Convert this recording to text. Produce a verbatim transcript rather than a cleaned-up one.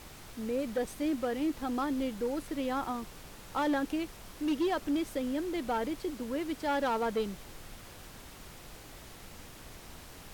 में दसें ब'रें थमां निर्दोस रेहा आं, हालांके मिगी अपने संयम दे बारे च दुए विचार आवा दे न।